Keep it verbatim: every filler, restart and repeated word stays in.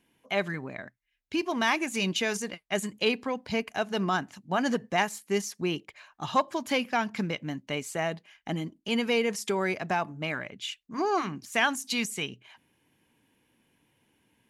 everywhere. People magazine chose it as an April pick of the month, one of the best this week. A hopeful take on commitment, they said, and an innovative story about marriage. Mmm, sounds juicy.